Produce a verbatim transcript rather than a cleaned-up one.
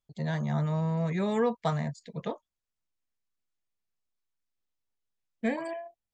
って何あのーヨーロッパのやつってこと？えー、